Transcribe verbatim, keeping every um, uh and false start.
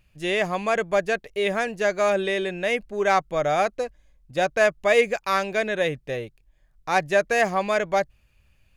जे हमर बजट एहन जगह लेल नहि पूरा पड़त जतय पैघ आँगन रहितैक आ जतय हमर बच्चा